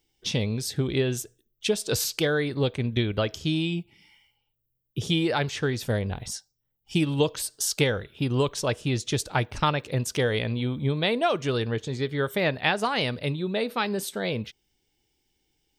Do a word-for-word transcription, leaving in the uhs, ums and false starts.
Chings, who is just a scary looking dude. Like he, he, I'm sure he's very nice. He looks scary. He looks like he is just iconic and scary. And you, you may know Julian Richings if you're a fan, as I am, and you may find this strange.